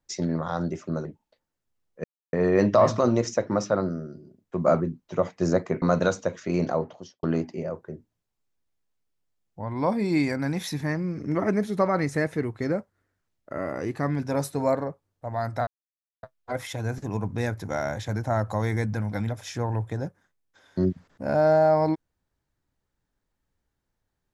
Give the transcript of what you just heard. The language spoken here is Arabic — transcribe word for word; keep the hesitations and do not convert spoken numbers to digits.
اللي عندي في المدرسة. إيه، انت تمام. اصلا نفسك مثلا تبقى بتروح تذاكر مدرستك فين او تخش كلية ايه او كده؟ والله انا نفسي فاهم الواحد نفسه طبعا يسافر وكده، آه، يكمل دراسته بره. طبعا انت عارف الشهادات الاوروبيه بتبقى شهادتها قويه جدا وجميله في الشغل وكده. مم. آه والله